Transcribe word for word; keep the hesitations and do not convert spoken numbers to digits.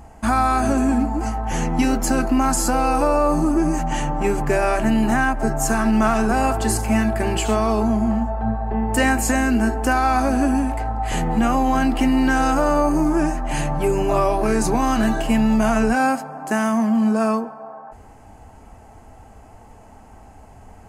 You took my soul. You've got an appetite my love just can't control. Dance in the dark, no one can know. You always wanna keep my love down low.